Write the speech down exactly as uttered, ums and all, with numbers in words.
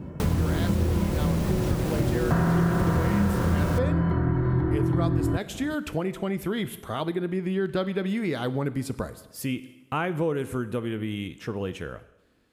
You're asking me now in Triple H era to keep it the way it's been. And throughout this next year, twenty twenty-three is probably going to be the year W W E. I wouldn't be surprised. See, I voted for W W E Triple H era.